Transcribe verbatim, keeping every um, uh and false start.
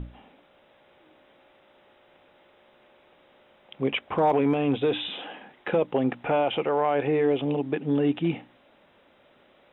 which probably means this coupling capacitor right here is a little bit leaky.